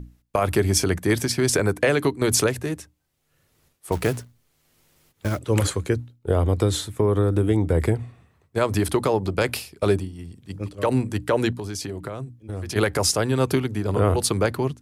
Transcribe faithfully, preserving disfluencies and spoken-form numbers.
paar keer geselecteerd is geweest en het eigenlijk ook nooit slecht deed? Fouquet. Ja, Thomas Fouquet. Ja, maar dat is voor de wingback, hè? Ja, want die heeft ook al op de back... Allee, die, die, die, kan, die kan die positie ook aan. Ja. Beetje gelijk Kastanje natuurlijk, die dan ook plots een back wordt.